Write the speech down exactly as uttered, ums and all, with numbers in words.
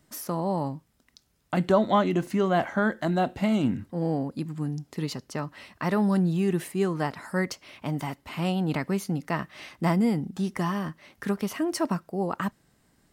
써. I don't want you to feel that hurt and that pain. 오, 이 부분 들으셨죠? I don't want you to feel that hurt and that pain 이라고 했으니까 나는 네가 그렇게 상처받고